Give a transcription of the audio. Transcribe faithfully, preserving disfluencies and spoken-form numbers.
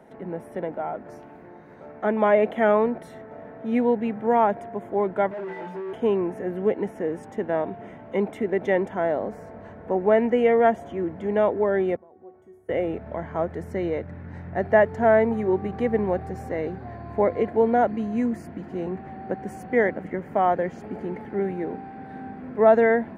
in the synagogues. On my account, you will be brought before governors and kings as witnesses to them and to the Gentiles. But when they arrest you, do not worry about what to say or how to say it. At that time you will be given what to say, for it will not be you speaking, but the Spirit of your Father speaking through you. Brother